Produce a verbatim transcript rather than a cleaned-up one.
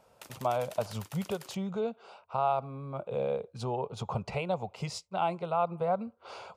mal, also so Güterzüge haben äh, so, so Container, wo Kisten eingeladen werden